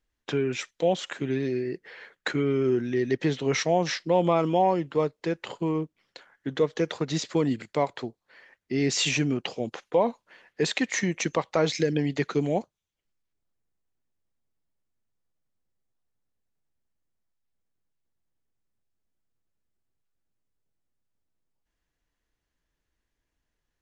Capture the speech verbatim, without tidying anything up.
euh, je pense que les, que les, les pièces de rechange, normalement, ils doivent être, euh, ils doivent être disponibles partout. Et si je me trompe pas, est-ce que tu, tu partages la même idée que moi?